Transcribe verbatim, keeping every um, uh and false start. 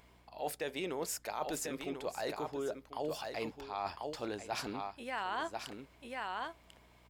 Auf der Venus gab Auf es in puncto Alkohol auch ein paar tolle Sachen. Ja, tolle Sachen. ja.